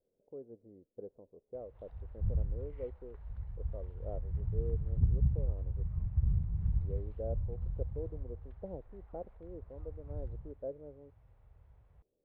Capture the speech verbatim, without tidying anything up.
coisa de pressão social, sabe? Você senta na mesa, aí você, eu falo, ah, vou beber minhas duas coronas aqui. E aí daqui a pouco fica todo mundo assim, tá, aqui, para com isso, vamos beber mais aqui, pede mais um.